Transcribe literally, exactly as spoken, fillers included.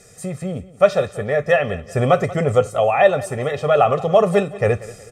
سي في فشلت في ان هي تعمل سينماتيك يونيفرس او عالم سينمائي شبه اللي عملته مارفل كارثه.